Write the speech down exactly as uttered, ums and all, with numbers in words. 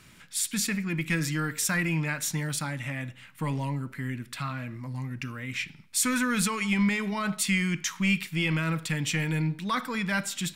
specifically because you're exciting that snare side head for a longer period of time, a longer duration. So as a result, you may want to tweak the amount of tension, and luckily that's just